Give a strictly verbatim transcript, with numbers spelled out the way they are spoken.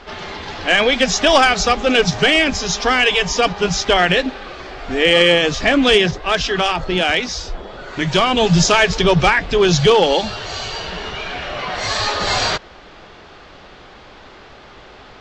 And we can still have something as Vance is trying to get something started. As Henley is ushered off the ice. McDonald decides to go back to his goal.